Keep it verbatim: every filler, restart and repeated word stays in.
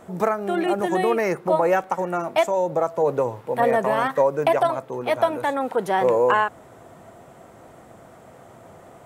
Sobrang ano ko doon eh, pumayat ako na et, sobra todo. Pumayat ako na todo, hindi ako makatulog. Etong tanong ko dyan, uh,